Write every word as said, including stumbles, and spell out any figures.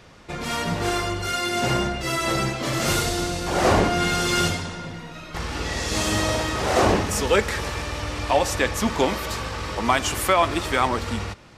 Zurück aus der Zukunft. Und mein Chauffeur und ich, wir haben euch die